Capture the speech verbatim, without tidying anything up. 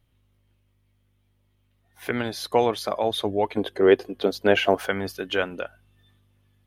Feminist scholars are also working to create a transnational feminist agenda.